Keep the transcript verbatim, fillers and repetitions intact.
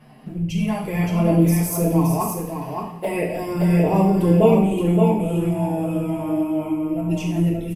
cugina che ha la mia stessa età e eh, ha avuto un bambino, un bambino, una decina di anni